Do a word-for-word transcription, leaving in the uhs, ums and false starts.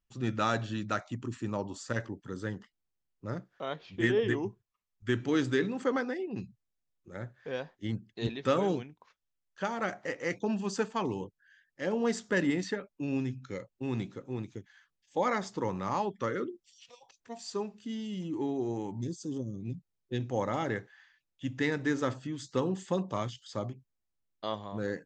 oportunidade daqui para o final do século, por exemplo, né? De- Achei de- eu. depois dele não foi mais nenhum, né? É, E- ele foi o Então, único. cara, é, é como você falou, é uma experiência única, única, única. Fora astronauta, eu não vejo outra profissão que, ou, mesmo seja, né, temporária, que tenha desafios tão fantásticos, sabe? Aham. Né?